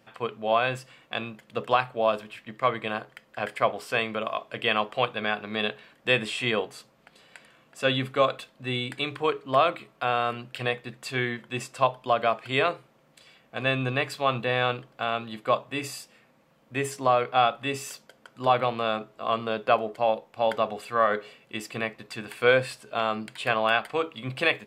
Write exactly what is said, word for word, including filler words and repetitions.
put wires, and the black wires, which you're probably going to have trouble seeing, but again I'll point them out in a minute, they're the shields. So you've got the input lug um, connected to this top lug up here, and then the next one down um, you've got this this lug uh, this lug on the on the double pole, pole double throw is connected to the first um, channel output. You can connect the